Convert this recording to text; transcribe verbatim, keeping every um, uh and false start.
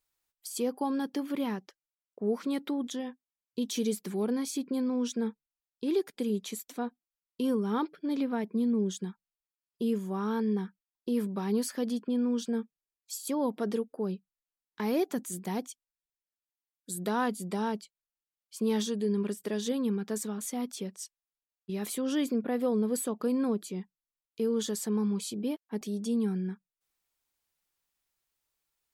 Все комнаты в ряд, кухня тут же, и через двор носить не нужно, электричество, и ламп наливать не нужно, и ванна, и в баню сходить не нужно. Все под рукой. А этот сдать? Сдать, сдать. С неожиданным раздражением отозвался отец. Я всю жизнь провел на высокой ноте, и уже самому себе отъединенно.